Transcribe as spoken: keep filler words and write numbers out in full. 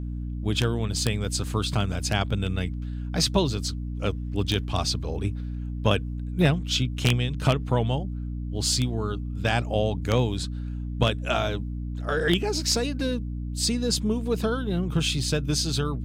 which everyone is saying that's the first time that's happened, and I, I suppose it's a legit possibility. But, you know, she came in, cut a promo. We'll see where that all goes. But uh, are, are you guys excited to see this move with her? You know, because she said this is her